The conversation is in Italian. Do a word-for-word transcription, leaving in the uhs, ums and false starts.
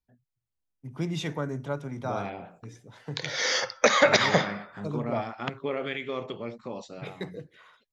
Il quindici è quando è entrato l'Italia. Vai, questo. vai, vai. Ancora, ancora mi ricordo qualcosa.